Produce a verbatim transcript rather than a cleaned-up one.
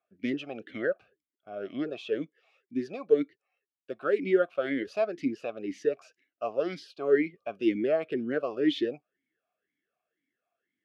Benjamin Carp, uh, on the show with his new book, The Great New York Fire of seventeen seventy-six, A Long Story of the American Revolution.